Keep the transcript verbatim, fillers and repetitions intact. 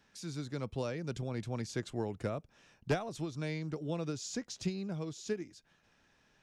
Texas is going to play in the twenty twenty-six World Cup. Dallas was named one of the sixteen host cities.